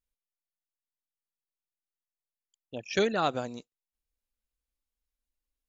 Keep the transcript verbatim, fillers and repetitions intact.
Ya şöyle abi hani